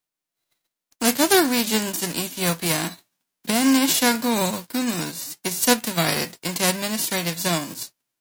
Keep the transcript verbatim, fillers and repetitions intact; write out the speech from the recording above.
Like other regions in Ethiopia, Benishangul Gumuz is subdivided into administrative zones.